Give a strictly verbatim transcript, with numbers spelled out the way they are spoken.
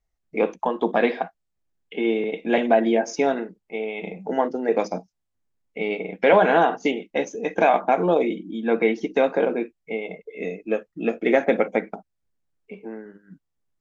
digo, con tu pareja, eh, la invalidación, eh, un montón de cosas. Eh, pero bueno, nada, sí, es, es trabajarlo y, y lo que dijiste vos creo que eh, eh, lo, lo explicaste perfecto. Em,